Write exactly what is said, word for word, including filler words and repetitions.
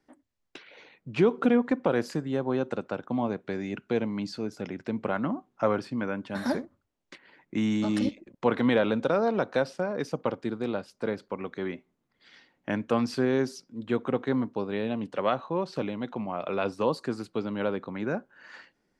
Yo creo que para ese día voy a tratar como de pedir permiso de salir temprano, a ver si me dan Ajá, chance. ok. Y porque mira, la entrada a la casa es a partir de las tres, por lo que vi. Entonces, yo creo que me podría ir a mi trabajo, salirme como a las dos, que es después de mi hora de comida,